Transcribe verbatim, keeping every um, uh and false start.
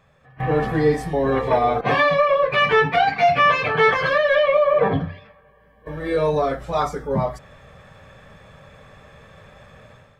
Or it creates more of a, a real uh, classic rock.